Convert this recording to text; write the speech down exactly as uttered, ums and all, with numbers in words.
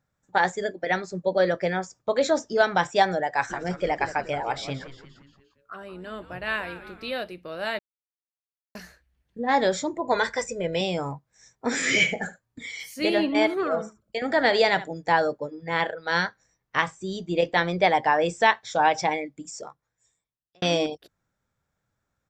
Así recuperamos un poco de lo que nos... Porque ellos iban vaciando la caja, no es que la caja quedaba llena. Ay, no, pará, y tu tío tipo, dale. Claro, yo un poco más casi me meo. O sea, de los Sí, nervios. no. Que nunca me habían apuntado con un arma así directamente a la cabeza, yo agachada en el piso. Ay, Eh,